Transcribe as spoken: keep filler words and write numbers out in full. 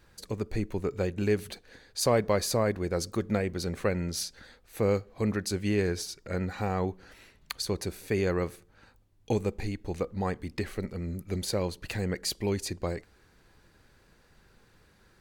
of the people that they'd lived side by side with as good neighbours and friends for hundreds of years, and how sort of fear of other people that might be different than themselves became exploited by it.